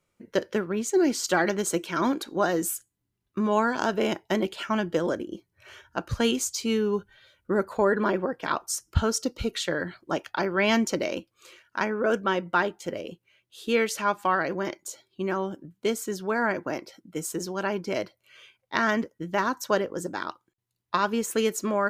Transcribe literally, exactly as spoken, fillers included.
The, the reason I started this account was more of a, an accountability, a place to record my workouts, post a picture like I ran today, I rode my bike today, here's how far I went, you know, this is where I went, this is what I did. And that's what it was about. Obviously, it's more